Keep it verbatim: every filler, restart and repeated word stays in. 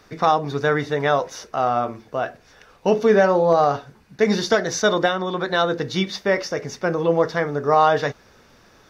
problems with everything else, um, but hopefully that'll, uh, things are starting to settle down a little bit now that the Jeep's fixed. I can spend a little more time in the garage. I